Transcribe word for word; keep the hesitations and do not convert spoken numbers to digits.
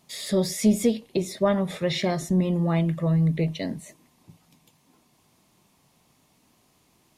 So Sisak is one of Russia's main wine growing regions.